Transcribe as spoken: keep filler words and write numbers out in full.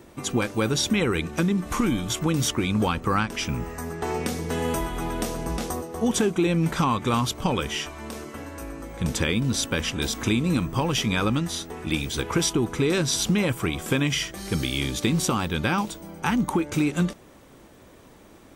It's wet weather smearing and improves windscreen wiper action. Autoglim car glass polish. Contains specialist cleaning and polishing elements, leaves a crystal clear, smear-free finish, can be used inside and out, and quickly and